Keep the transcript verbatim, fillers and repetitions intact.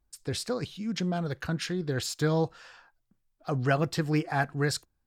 there's still a huge amount of the country. There's still a relatively at-risk